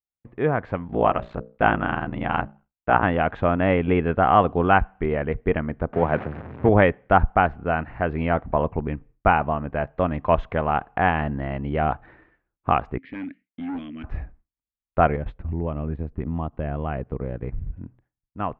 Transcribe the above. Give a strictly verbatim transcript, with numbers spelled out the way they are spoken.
yhdeksän vuorossa tänään ja tähän jaksoon ei liitetä alkuläppiä, eli pidemmittä puheita, puheitta päästetään Helsingin jalkapalloklubin päävalmentaja Toni Koskela ääneen ja haastiksen juomat tarjosti luonnollisesti Matea Laituri, eli nauttikaa.